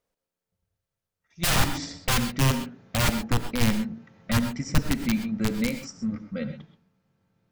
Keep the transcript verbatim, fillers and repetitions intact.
Flutes enter at the end, anticipating the next movement.